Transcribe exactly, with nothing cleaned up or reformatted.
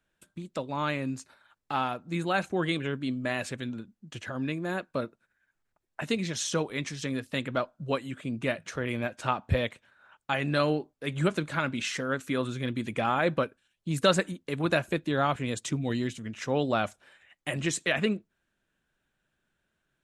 beat the Lions. Uh, these last four games are going to be massive in determining that, but I think it's just so interesting to think about what you can get trading that top pick. I know like, you have to kind of be sure Fields is going to be the guy, but he does it with that fifth year option. He has two more years of control left, and just I think